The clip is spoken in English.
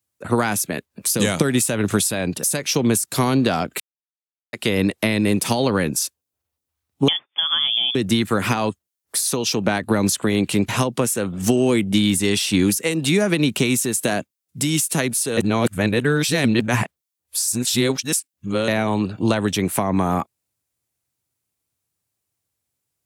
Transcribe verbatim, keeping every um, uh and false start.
harassment. So yeah. thirty-seven percent. Sexual misconduct and, and intolerance. A bit deeper how social background screening can help us avoid these issues. And do you have any cases that these types of non-vendors leveraging pharma